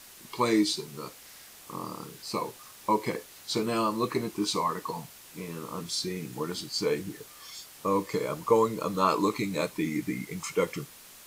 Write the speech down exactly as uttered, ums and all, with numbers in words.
place. And uh, uh, so, okay. So now I'm looking at this article, and I'm seeing, what does it say here? Okay, I'm going, I'm not looking at the, the introductory